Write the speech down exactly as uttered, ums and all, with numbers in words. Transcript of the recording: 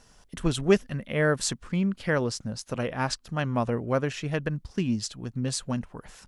It was with an air of supreme carelessness that I asked my mother whether she had been pleased with Miss Wentworth.